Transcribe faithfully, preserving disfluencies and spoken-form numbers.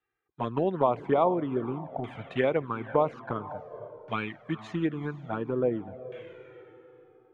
Manon waard fjouwer jier lang konfrontearre mei boarstkanker, mei útsiedingen nei de lever.